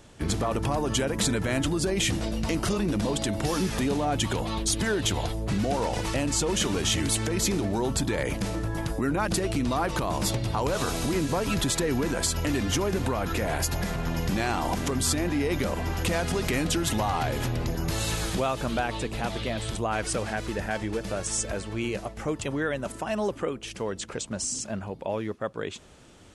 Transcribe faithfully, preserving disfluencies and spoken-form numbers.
It's about apologetics and evangelization, including the most important theological, spiritual, moral, and social issues facing the world today. We're not taking live calls. However, we invite you to stay with us and enjoy the broadcast. Now, from San Diego, Catholic Answers Live. Welcome back to Catholic Answers Live. So happy to have you with us as we approach, and we're in the final approach towards Christmas, and hope all your preparation